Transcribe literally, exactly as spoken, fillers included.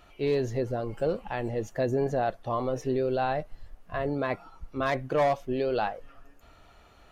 He is his uncle, and his cousins are Thomas Lully and Mac McGrath Lully.